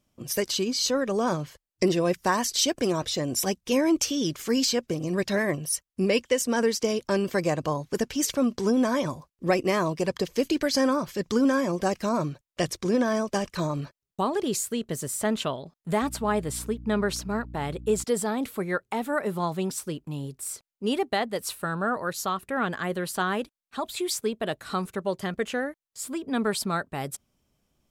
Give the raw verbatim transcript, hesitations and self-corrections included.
that she's sure to love. Enjoy fast shipping options like guaranteed free shipping and returns. Make this Mother's Day unforgettable with a piece from Blue Nile. Right now, get up to fifty percent off at blue nile dot com. That's blue nile dot com. Quality sleep is essential. That's why the Sleep Number Smart Bed is designed for your ever-evolving sleep needs. Need a bed that's firmer or softer on either side? Helps you sleep at a comfortable temperature? Sleep Number Smart Beds